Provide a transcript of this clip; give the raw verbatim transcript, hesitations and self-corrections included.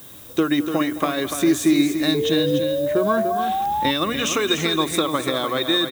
thirty point five C C engine trimmer. And let me just show you the handle setup I have. I did